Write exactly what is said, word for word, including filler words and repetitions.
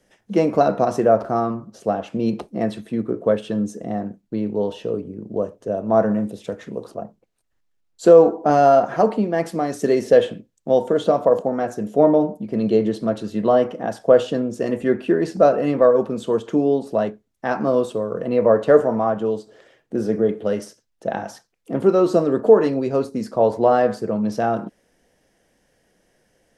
Again, cloudposse.com slash meet, answer a few quick questions, and we will show you what uh, modern infrastructure looks like. So uh, how can you maximize today's session? Well, first off, our format's informal. You can engage as much as you'd like, ask questions, and if you're curious about any of our open source tools like Atmos or any of our Terraform modules, this is a great place to ask. And for those on the recording, we host these calls live, so don't miss out.